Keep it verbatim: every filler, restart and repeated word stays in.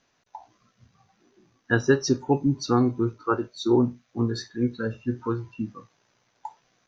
Ersetze Gruppenzwang durch Tradition und es klingt gleich viel positiver.